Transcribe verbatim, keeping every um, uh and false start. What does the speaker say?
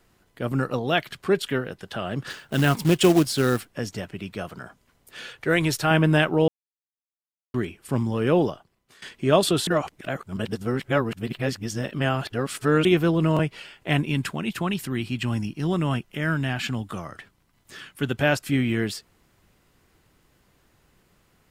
Governor-elect Pritzker, at the time, announced Mitchell would serve as deputy governor. During his time in that role, from Loyola. He also served at the University of Illinois, and in twenty twenty-three he joined the Illinois Air National Guard. For the past few years,